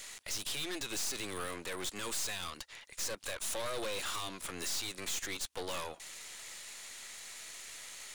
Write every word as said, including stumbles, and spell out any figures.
As he came into the sitting room, there was no sound, except that faraway hum from the seething streets below.